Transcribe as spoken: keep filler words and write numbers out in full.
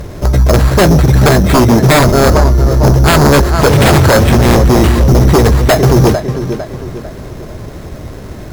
A seventy percent G D partner, analysts at chemical engineers maintain a sector